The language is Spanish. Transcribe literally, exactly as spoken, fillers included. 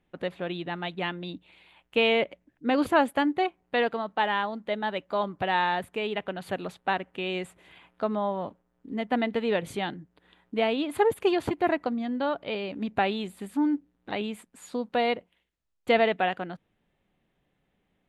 de Florida, Miami, que me gusta bastante, pero como para un tema de compras, que ir a conocer los parques, como netamente diversión. De ahí, ¿sabes qué? Yo sí te recomiendo eh, mi país. Es un país súper chévere para conocer.